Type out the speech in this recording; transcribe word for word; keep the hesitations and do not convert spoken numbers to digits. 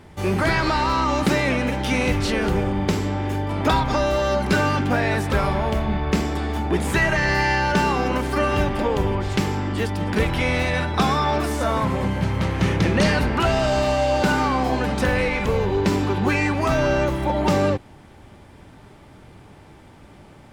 Grandma's in the kitchen, Papa's done passed on. We'd sit out on the front porch, just picking on the song. And there's blood on the table, 'cause we work for work.